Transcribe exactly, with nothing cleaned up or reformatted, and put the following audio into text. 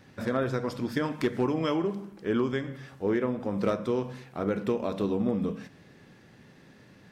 Nacionales da construción que por un euro eluden ou ir a un contrato aberto a todo o mundo.